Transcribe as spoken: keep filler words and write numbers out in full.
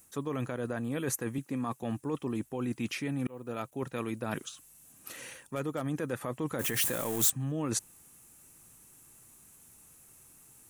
Episodul în care Daniel este victima complotului politicienilor de la curtea lui Darius. Vă aduc aminte de faptul că aceștia au mulți